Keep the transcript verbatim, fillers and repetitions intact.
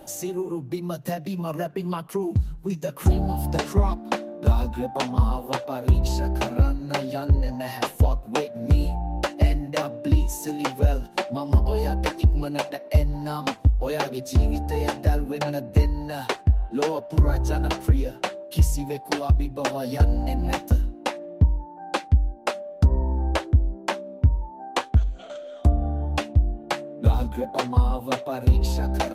Siguro be matabi, ma-rapping my crew. We the cream of the crop. Lagre pa mahaba pa rin sa karanayan. And I have fought with me and I bleed silly well. Mama oya tatikman at the end nam. Oya gijingita ya dalwe na na din na. Loa pura jana priya. Kisi ve kulabi bawayan en neta. Lagre pa mahaba pa rin sa karanayan.